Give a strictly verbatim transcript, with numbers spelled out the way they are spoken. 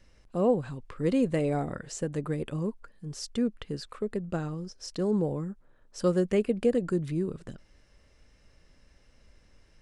"Oh, how pretty they are!" said the great Oak, and stooped his crooked boughs still more, so that they could get a good view of them.